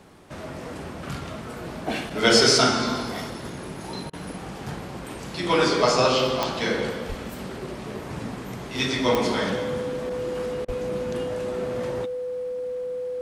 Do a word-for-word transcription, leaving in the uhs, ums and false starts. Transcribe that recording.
Le verset cinq. Qui connaît ce passage par cœur? Il était quoi, mon frère?